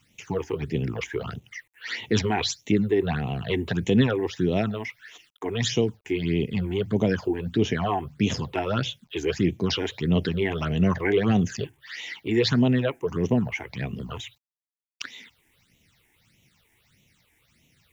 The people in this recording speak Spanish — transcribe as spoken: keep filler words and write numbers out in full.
esfuerzo que tienen los ciudadanos. Es más, tienden a entretener a los ciudadanos con eso que en mi época de juventud se llamaban pijotadas, es decir, cosas que no tenían la menor relevancia, y de esa manera pues los vamos saqueando más.